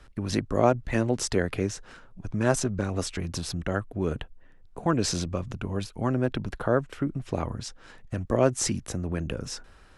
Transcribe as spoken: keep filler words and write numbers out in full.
It was a broad paneled staircase with massive balustrades of some dark wood, cornices above the doors ornamented with carved fruit and flowers, and broad seats in the windows.